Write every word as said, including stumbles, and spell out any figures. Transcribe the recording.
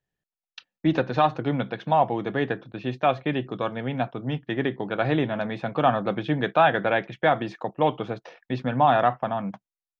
Viidates aastakümneteks maapõude peidetud ja siis taas kirikutorni vinnatud Mihkli kiriku, keda helinane, mis on kõlanud läbi sünget aegade, rääkis peapiiskop lootusest, mis meil maa ja rahvana on.